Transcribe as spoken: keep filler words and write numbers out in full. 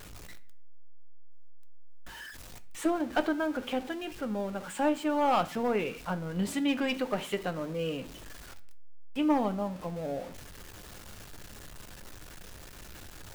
そう、あとなんかキャットニップもなんか最初はすごいあの盗み食いとかしてたのに、今はなんかも